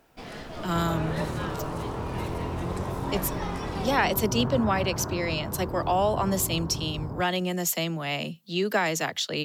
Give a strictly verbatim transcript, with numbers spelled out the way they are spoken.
Um, it's, yeah, it's a deep and wide experience. Like we're all on the same team, running in the same way. You guys actually